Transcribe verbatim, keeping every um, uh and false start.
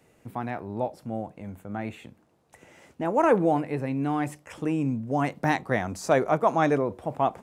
and find out lots more information. Now what I want is a nice clean white background. So I've got my little pop-up